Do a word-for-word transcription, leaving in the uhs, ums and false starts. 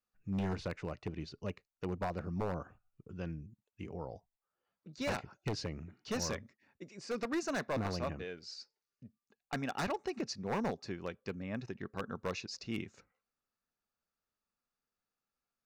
near sexual activities, like that would bother her more than the oral. Yeah. Like kissing. Kissing. So the reason I brought this up him. is, I mean, I don't think it's normal to like demand that your partner brush his teeth.